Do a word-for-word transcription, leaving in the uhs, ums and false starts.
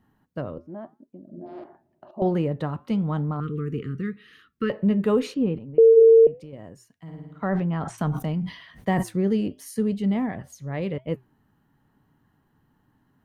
So it's not, you know, not wholly adopting one model or the other, but negotiating the ideas and carving out something that's really sui generis, right? It,